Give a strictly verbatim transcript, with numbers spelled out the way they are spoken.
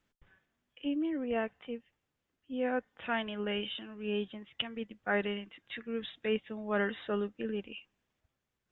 Amine-reactive biotinylation reagents can be divided into two groups based on water solubility.